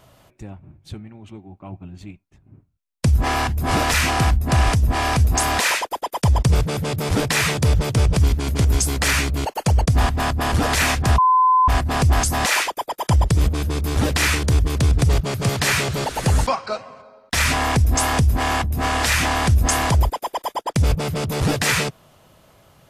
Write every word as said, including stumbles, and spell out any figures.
ja see on minu uus lugu Kaugele siit. Fuck up.